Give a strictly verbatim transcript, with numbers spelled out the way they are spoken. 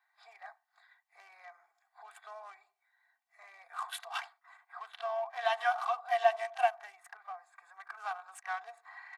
gira, eh, justo hoy, eh, justo hoy, justo el año, el año entrante, discúlpame, es que se me cruzaron los cables,